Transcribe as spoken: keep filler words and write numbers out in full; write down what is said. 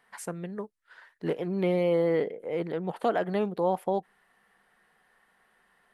احسن منه، لان المحتوى الاجنبي متفوق